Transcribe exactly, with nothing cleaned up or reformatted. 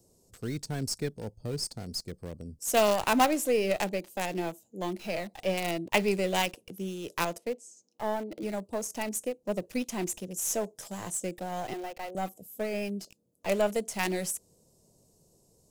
Pre-time skip or post-time skip, Robin? So I'm obviously a big fan of long hair, and I really like the outfits on, you know, post-time skip. But the pre-time skip is so classical, and like I love the fringe. I love the tanners.